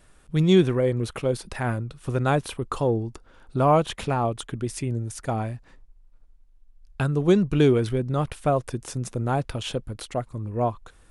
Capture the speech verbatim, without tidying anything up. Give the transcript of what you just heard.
We knew the rain was close at hand, for the nights were cold, large clouds could be seen in the sky, and the wind blew as we had not felt it since the night our ship had struck on the rock.